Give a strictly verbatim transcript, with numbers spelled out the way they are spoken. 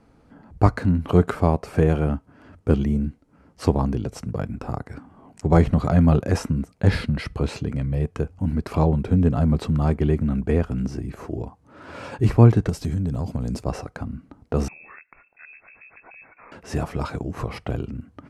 Backen, Rückfahrt, Fähre, Berlin. So waren die letzten beiden Tage. Wobei ich noch einmal Essen, Eschensprösslinge mähte und mit Frau und Hündin einmal zum nahegelegenen Bärensee fuhr. Ich wollte, dass die Hündin auch mal ins Wasser kann. Das sehr flache Uferstellen,